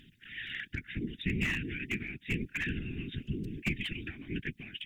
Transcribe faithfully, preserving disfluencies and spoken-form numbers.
Tak samozřejmě diváci, kteří jsou dáváme té pláště